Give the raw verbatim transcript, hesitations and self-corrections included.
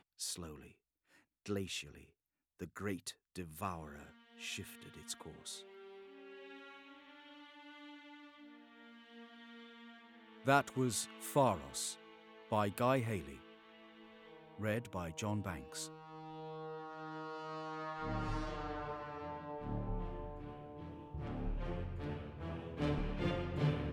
Slowly, glacially, the great devourer shifted its course. That was Pharos by Guy Haley. Read by John Banks.